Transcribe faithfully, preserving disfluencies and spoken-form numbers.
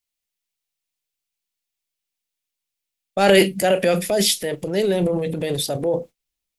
Para, cara, pior que faz tempo, nem lembro muito bem do sabor.